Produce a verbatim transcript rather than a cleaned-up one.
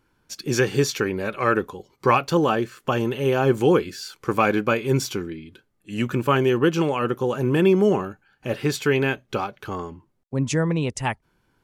is a HistoryNet article brought to life by an A I voice provided by InstaRead. You can find the original article and many more at historynet dot com. When Germany attacked